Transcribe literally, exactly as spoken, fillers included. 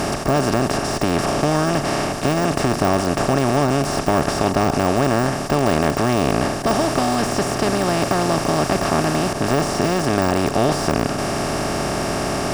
President Steve Horn, and two thousand twenty-one Spark Soldotna winner Delana Green. The whole goal is to stimulate our local economy. This is Maddie Olson.